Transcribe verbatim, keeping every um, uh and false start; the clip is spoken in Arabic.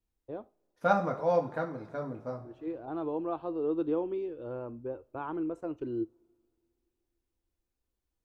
ايوه. فاهمك، اه مكمل كمل فاهم. ماشي، انا بقوم رايح احضر الرياضي اليومي، آه، ب- بعمل مثلا في